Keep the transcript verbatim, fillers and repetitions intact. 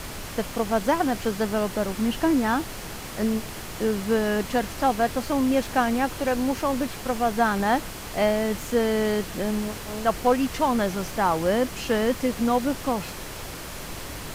te wprowadzane przez deweloperów mieszkania w czerwcowe to są mieszkania, które muszą być wprowadzane, z, no, policzone zostały przy tych nowych kosztach.